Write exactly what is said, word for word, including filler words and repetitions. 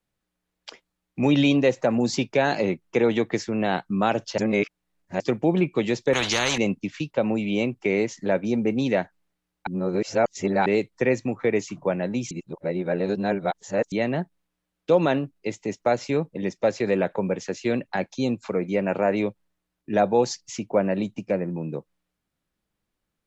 Muy linda esta música, eh, creo yo que es una marcha de nuestro público. Yo espero ya identifica muy bien que es la bienvenida de tres mujeres psicoanálisis, Diana, toman este espacio, el espacio de la conversación aquí en Freudiana Radio, la voz psicoanalítica del mundo.